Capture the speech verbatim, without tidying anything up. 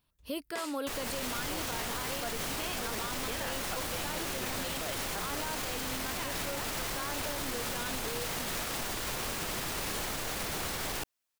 हिक मुल्क जे माली वाधारे पर कंहिं अवाम खे पुख़्ताई ॾियण में आला तइलीम हिकु कारगर रुझान ॾिए थी।